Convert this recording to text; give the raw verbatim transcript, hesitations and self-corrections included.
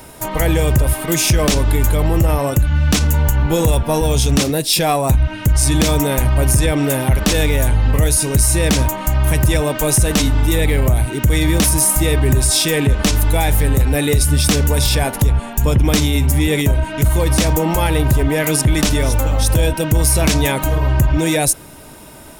пролетов, хрущевок и коммуналок было положено начало. Зеленая подземная артерия бросила семя, хотела посадить дерево, и появился стебель из щели в кафеле на лестничной площадке под моей дверью. И хоть я был маленьким, я разглядел, что это был сорняк, но я